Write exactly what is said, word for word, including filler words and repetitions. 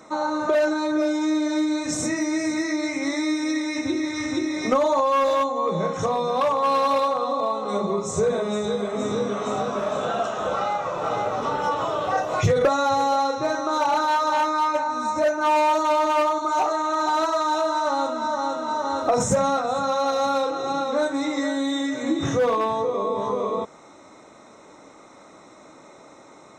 بني سيدي نوح خان حسین که بعد مرز نامم اثر نمیخواد